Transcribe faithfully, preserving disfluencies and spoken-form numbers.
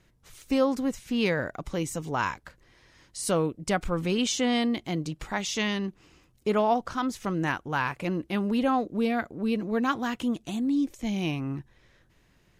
filled with fear, a place of lack. So deprivation and depression, it all comes from that lack. And and we don't we're we we're not lacking anything.